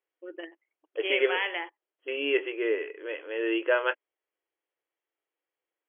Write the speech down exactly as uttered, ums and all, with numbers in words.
Puta, qué mala. Me, sí, así que me, me dedicaba más